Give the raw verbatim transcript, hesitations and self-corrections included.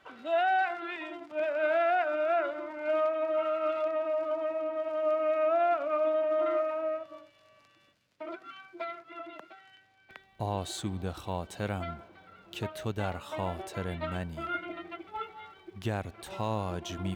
very آسوده خاطرم که تو در خاطر منی، گر تاج می